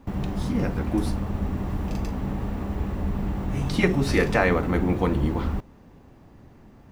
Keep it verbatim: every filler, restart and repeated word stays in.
เชี่ยแต่กูเชี่ยกูเสียใจว่ะทำไมกูเป็นคนอย่างนี้วะ